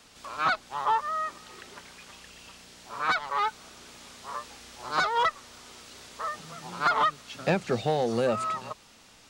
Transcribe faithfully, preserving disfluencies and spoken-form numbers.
After Hall left,